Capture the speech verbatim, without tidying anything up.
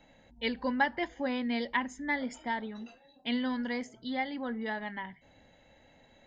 El combate fue en el Arsenal Stadium, en Londres, y Ali volvió a ganar.